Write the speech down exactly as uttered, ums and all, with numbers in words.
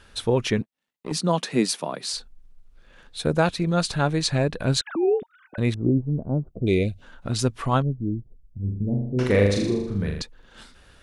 Misfortune is not his vice, so that he must have his head as cool and his reason as clear as the prime of youth and his natural gaiety will permit.